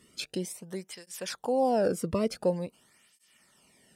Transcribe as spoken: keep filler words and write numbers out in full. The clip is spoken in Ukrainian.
Сидить Сашко з батьком